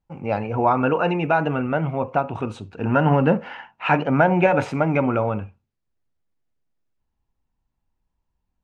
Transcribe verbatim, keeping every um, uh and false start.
يعني هو عملوه انمي بعد ما المانهوا بتاعته خلصت. المانهوا ده حاجه مانجا، بس مانجا ملونه.